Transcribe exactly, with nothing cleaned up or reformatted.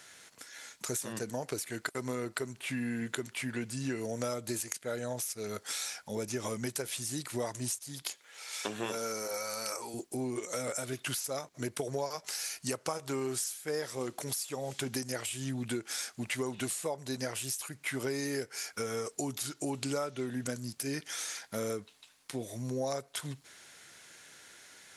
Très certainement, mmh. parce que comme comme tu comme tu le dis, on a des expériences, euh, on va dire métaphysiques, voire mystiques, mmh. euh, au, au, euh, avec tout ça. Mais pour moi, il n'y a pas de sphère consciente d'énergie ou de ou tu vois ou de forme d'énergie structurée euh, au, au-delà de l'humanité. Euh, pour moi, tout